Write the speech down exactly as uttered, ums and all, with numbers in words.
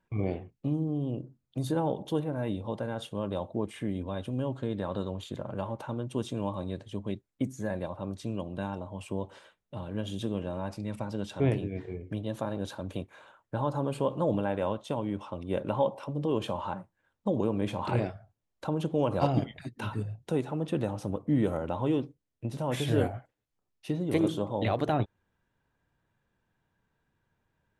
对，嗯，你知道坐下来以后，大家除了聊过去以外，就没有可以聊的东西了。然后他们做金融行业的就会一直在聊他们金融的啊，然后说啊、认识这个人啊，今天发这个产对品，对对，明天发那个产品。然后他们说，那我们来聊教育行业。然后他们都有小孩，那我又没小孩，对呀，他们就跟我聊啊，育，对对他对，对他们就聊什么育儿，然后又你知道，就是是，其实有跟你的时候。聊不到。